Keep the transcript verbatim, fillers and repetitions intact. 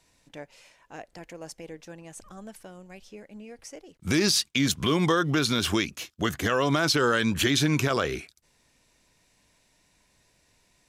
Uh, Doctor Lustbader joining us on the phone right here in New York City. This is Bloomberg Business Week with Carol Massar and Jason Kelly.